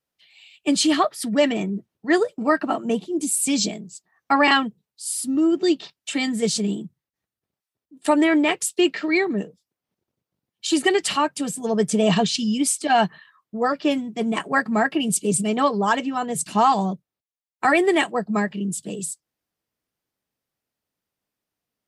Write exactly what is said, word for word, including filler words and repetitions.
And she helps women really work about making decisions around smoothly transitioning from their next big career move. She's going to talk to us a little bit today how she used to work in the network marketing space. And I know a lot of you on this call are in the network marketing space.